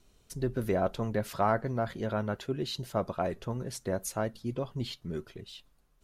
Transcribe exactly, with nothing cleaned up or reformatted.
Eine Bewertung der Frage nach ihrer natürlichen Verbreitung ist derzeit jedoch nicht möglich.